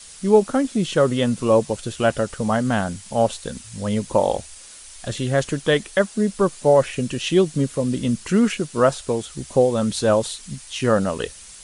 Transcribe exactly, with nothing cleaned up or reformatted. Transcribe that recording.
You will kindly show the envelope of this letter to my man, Austin, when you call, as he has to take every precaution to shield me from the intrusive rascals who call themselves journalists.